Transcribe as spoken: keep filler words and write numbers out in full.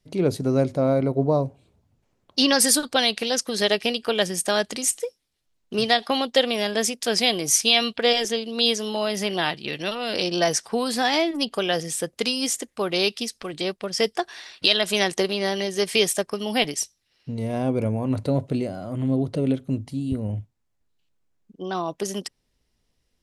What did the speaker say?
Tranquilo, si total estaba el ocupado. ¿Y no se supone que la excusa era que Nicolás estaba triste? Mira cómo terminan las situaciones. Siempre es el mismo escenario, ¿no? Eh, La excusa es Nicolás está triste por X, por Y, por Z, y a la final terminan es de fiesta con mujeres. Ya, pero amor, no estamos peleados, no me gusta pelear contigo. No, pues